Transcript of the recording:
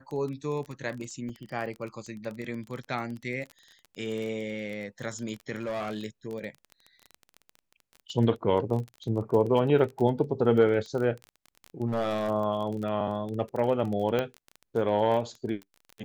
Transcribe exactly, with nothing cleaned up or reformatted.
racconto potrebbe significare qualcosa di davvero importante e trasmetterlo al lettore. Sono d'accordo, sono d'accordo. Ogni racconto potrebbe essere una, una- una prova d'amore, però scritto